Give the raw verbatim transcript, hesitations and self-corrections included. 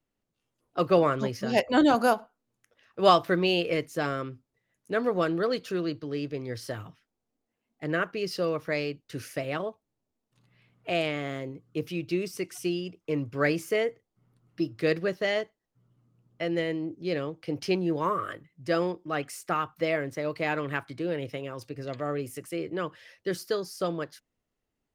Oh, go on, Oh, go Lisa. ahead. No, no, go. Well, for me, it's, um, number one, really truly believe in yourself and not be so afraid to fail. And if you do succeed, embrace it, be good with it, and then, you know, continue on. Don't like stop there and say, okay, I don't have to do anything else because I've already succeeded. No, there's still so much